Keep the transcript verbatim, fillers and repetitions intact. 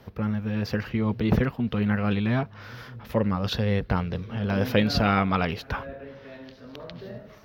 Los planes de Sergio Pellicer junto a Einar Galilea ha formado ese tándem en la defensa malaguista.